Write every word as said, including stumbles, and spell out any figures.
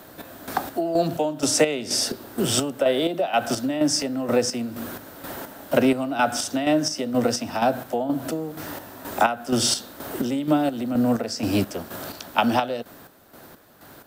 um ponto seis, Zutaeda atusnência no resin Rihon atusnência no resin hat ponto atus lima lima no resin hito. Amhale